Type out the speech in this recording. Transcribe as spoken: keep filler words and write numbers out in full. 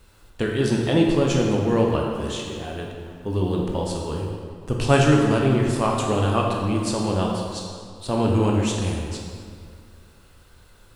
There isn't any pleasure in the world like this, she added, a little impulsively. The pleasure of letting your thoughts run out to meet someone else's, someone who understands.